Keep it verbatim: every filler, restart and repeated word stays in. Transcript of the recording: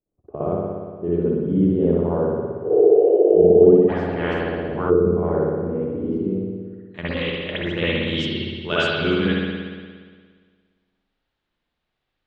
But there's an easy and hard. Always have hard and hard to make easy. And make everything easy. Less movement.